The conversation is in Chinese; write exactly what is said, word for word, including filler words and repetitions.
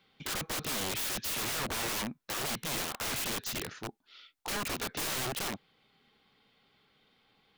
这部电影是前任国王达里蒂亚二世的姐夫，公主的第二任丈夫。